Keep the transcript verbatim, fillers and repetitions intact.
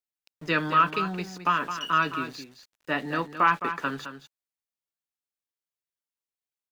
Their mocking response argues that no profit comes